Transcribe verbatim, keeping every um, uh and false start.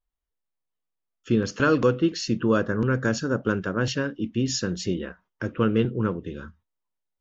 Finestral gòtic situat en una casa de planta baixa i pis senzilla, actualment una botiga.